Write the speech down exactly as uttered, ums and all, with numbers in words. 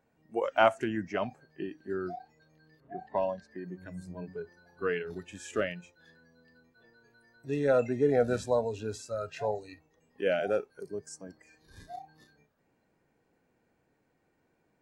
what, after you jump, it, your your crawling speed becomes a little bit greater, which is strange. The uh, beginning of this level is just uh, trolly. Yeah, that it looks like.